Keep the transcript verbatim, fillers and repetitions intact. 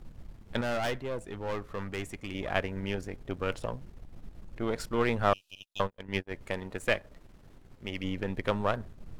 And our ideas evolved from basically adding music to birdsong to exploring how sound and music can intersect, maybe even become one.